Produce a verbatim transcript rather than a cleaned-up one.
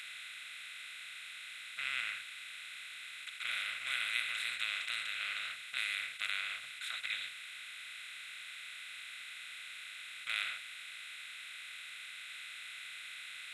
Mm, claro, bueno, diez por ciento bastante, la verdad, eh, para Jaquel. Claro.